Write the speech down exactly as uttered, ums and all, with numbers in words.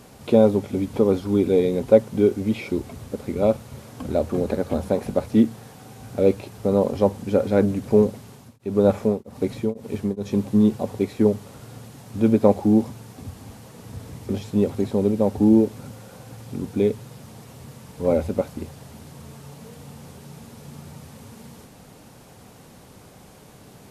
quinze, donc la victoire va se jouer là, une attaque de huit chevaux, pas très grave. Là on peut monter à quatre-vingt-cinq, c'est parti. Avec maintenant j'arrête Dupont et Bonafont en protection et je mets Nocentini en protection de Bettencourt. Nocentini en protection de Bettencourt, s'il vous plaît. Voilà, c'est parti.